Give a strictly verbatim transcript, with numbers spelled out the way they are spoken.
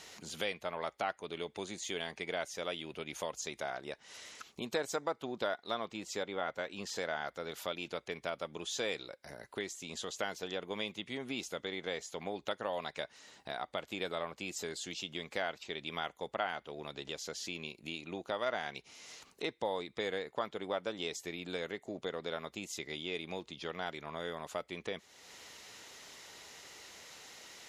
sventano l'attacco delle opposizioni anche grazie all'aiuto di Forza Italia. In terza battuta la notizia arrivata in serata del fallito attentato a Bruxelles. Eh, questi in sostanza gli argomenti più in vista, per il resto molta cronaca, eh, a partire dalla notizia del suicidio in carcere di Marco Prato, uno degli assassini di Luca Varani, e poi per quanto riguarda gli esteri il recupero della notizia che ieri molti giornali non avevano fatto in tempo